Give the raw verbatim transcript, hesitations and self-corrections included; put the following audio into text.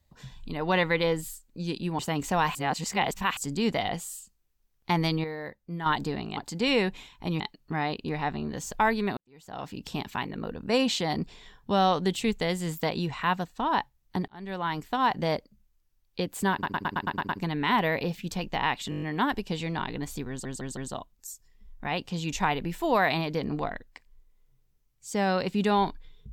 you know, whatever it is you, you want to think. So I just got to do this. And then you're not doing it what to do. And you're right. You're having this argument with yourself. You can't find the motivation. Well, the truth is, is that you have a thought, an underlying thought that it's not, not, not, not, not going to matter if you take the action or not, because you're not going to see res- res- results, right? Because you tried it before and it didn't work. So if you don't